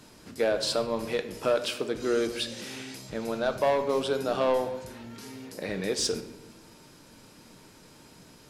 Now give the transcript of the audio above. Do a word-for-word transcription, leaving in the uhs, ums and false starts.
We've got some of them hitting putts for the groups, and when that ball goes in the hole, and it's a